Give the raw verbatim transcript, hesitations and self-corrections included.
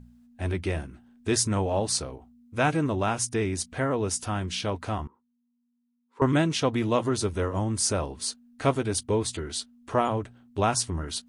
And again, this know also, that in the last days perilous times shall come. For men shall be lovers of their own selves, covetous boasters, proud, blasphemers,